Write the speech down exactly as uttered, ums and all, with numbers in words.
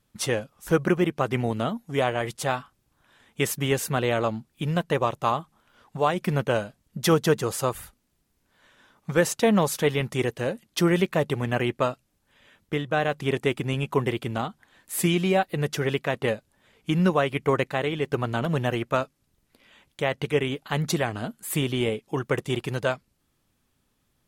ഫെബ്രുവരി പതിമൂന്ന് വ്യാഴാഴ്ച. S B S Malayalam ഇന്നത്തെ വാർത്ത വായിക്കുന്നത് ജോജോ ജോസഫ്. വെസ്റ്റേൺ ഓസ്ട്രേലിയൻ തീരത്ത് ചുഴലിക്കാറ്റ് മുന്നറിയിപ്പ്. പിൽബാര തീരത്തേക്ക് നീങ്ങിക്കൊണ്ടിരിക്കുന്ന സീലിയ എന്ന ചുഴലിക്കാറ്റ് ഇന്ന് വൈകിട്ടോടെ കരയിലെത്തുമെന്നാണ് മുന്നറിയിപ്പ്. കാറ്റഗറി അഞ്ചിലാണ് സീലിയെ ഉൾപ്പെടുത്തിയിരിക്കുന്നത്.